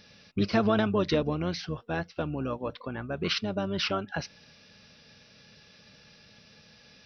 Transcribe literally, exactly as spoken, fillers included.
می توانم با جوانان صحبت و ملاقات کنم و بشنومشان از